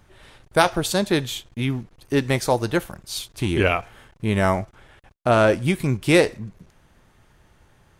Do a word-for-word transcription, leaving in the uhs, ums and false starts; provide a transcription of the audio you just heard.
that percentage, you it makes all the difference to you. Yeah. You know, uh, you can get